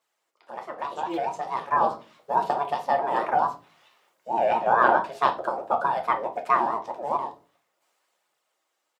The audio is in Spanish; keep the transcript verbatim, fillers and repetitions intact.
Por ejemplo, yo le echo de arroz, me gusta mucho hacerme el arroz, y lo hago quizás con un poco de carne picada, ternera.